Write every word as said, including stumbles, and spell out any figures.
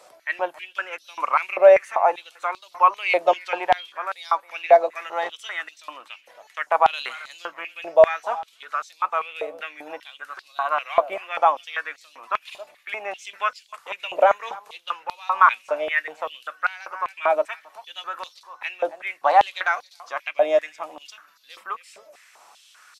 animal print पनि एकदम राम्रो रहेको छ अहिलेको चल्दो बल्लो एकदम चलिरहेको कलर यहाँ पलिरहेको कलर रहेको छ यहाँ देख्न सक्नुहुन्छ चट्टा पाराले एनिमल प्रिन्ट पनि बवाल छ यो दशैंमा तपाईको एकदम युनिक खालको चस्मा लगाएर रकिङ गर्दा हुन्छ यहाँ देख्न सक्नुहुन्छ क्लीन एन्ड सिम्पल एकदम राम्रो एकदम बवालमा हामीसँग यहाँ देख्न सक्नुहुन्छ प्राडाको चस्मा आएको छ यो तपाईको एनिमल प्रिन्ट भइहाल्यो केटा हो चट्टा पारा यहाँ देख्न सक्नुहुन्छ लेफ्ट लुक्स